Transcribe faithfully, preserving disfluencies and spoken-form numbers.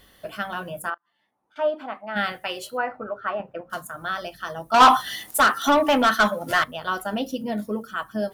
โดยทางเราเนี่ยจะให้พนักงานไปช่วยคุณลูกค้าอย่างเต็มความสามารถเลยค่ะแล้วก็จากห้องเต็มราคาหกพันบาทเนี่ยเราจะไม่คิดเงินคุณลูกค้าเพิ่ม